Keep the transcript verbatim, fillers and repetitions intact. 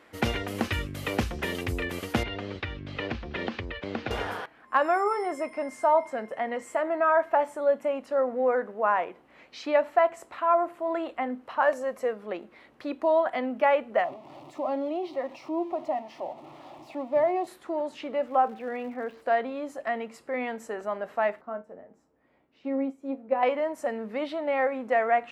Amarun is a consultant and a seminar facilitator worldwide. She affects powerfully and positively people and guides them to unleash their true potential through various tools she developed during her studies and experiences on the five continents. She received guidance and visionary direction